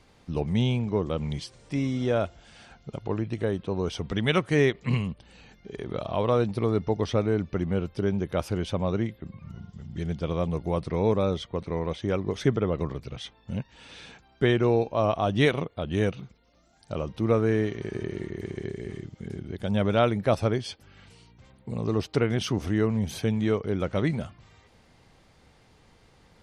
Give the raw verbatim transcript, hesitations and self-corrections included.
domingo, la amnistía, la política y todo eso. Primero que eh, ahora dentro de poco sale el primer tren de Cáceres a Madrid, viene tardando cuatro horas, cuatro horas y algo, siempre va con retraso, ¿eh? Pero a, ayer, ayer, a la altura de, eh, de Cañaveral, en Cáceres, uno de los trenes sufrió un incendio en la cabina.